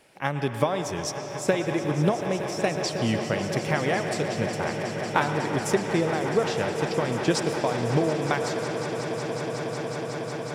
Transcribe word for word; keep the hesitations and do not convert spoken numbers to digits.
And advisors say that it would not make sense for Ukraine to carry out such an attack, and that it would simply allow Russia to try and justify more mass